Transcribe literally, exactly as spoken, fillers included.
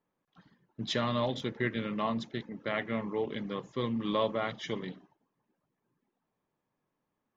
John also appeared in a non-speaking background role in the film "Love Actually".